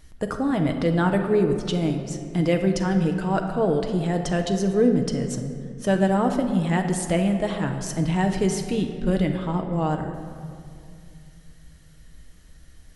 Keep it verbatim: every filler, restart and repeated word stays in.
The climate did not agree with James, and every time he caught cold he had touches of rheumatism, so that often he had to stay in the house and have his feet put in hot water.